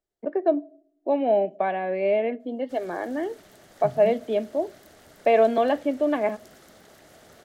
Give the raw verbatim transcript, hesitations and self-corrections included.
Creo que son como para ver el fin de semana, pasar Ujú. el tiempo, pero no la siento una gran